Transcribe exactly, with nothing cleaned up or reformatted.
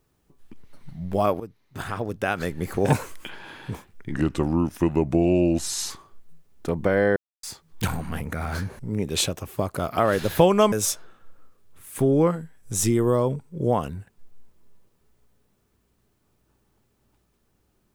Why would how would that make me cool? You get to root for the Bulls. The Bears. Oh my God. You need to shut the fuck up. All right, the phone number is four zero one